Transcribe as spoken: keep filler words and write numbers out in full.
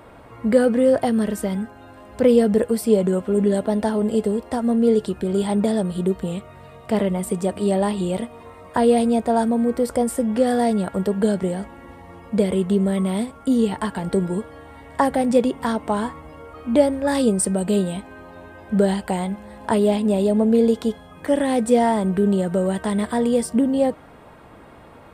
Gabriel Emerson, pria berusia dua puluh delapan tahun itu tak memiliki pilihan dalam hidupnya karena sejak ia lahir, ayahnya telah memutuskan segalanya untuk Gabriel. Dari di mana ia akan tumbuh, akan jadi apa, dan lain sebagainya. Bahkan ayahnya yang memiliki kerajaan dunia bawah tanah alias dunia